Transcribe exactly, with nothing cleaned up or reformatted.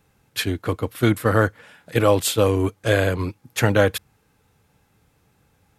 to cook up food for her. It also um, turned out